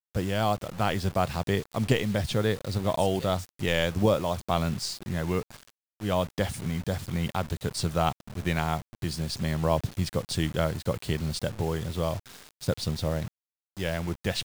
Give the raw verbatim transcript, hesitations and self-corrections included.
but yeah, th- that is a bad habit. I'm getting better at it as I've got older. Yeah, the work-life balance. You know, we're we are definitely, definitely advocates of that within our business. Me and Rob. He's got two. Uh, he's got a kid and a step boy as well. Stepson, sorry. Yeah, and we're des-